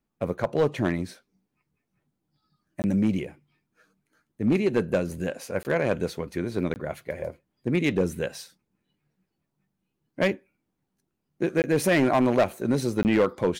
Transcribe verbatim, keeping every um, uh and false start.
of a couple of attorneys and the media. The media that does this, I forgot I had this one too. This is another graphic I have. The media does this, right? They're saying on the left, and this is the New York Post